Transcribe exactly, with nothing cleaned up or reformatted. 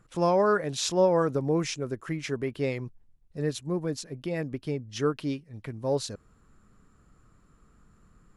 Slower and slower the motion of the creature became, and its movements again became jerky and convulsive.